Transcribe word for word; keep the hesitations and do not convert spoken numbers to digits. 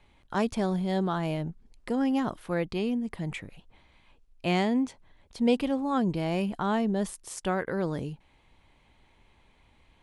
I tell him I am going out for a day in the country, and to make it a long day, I must start early.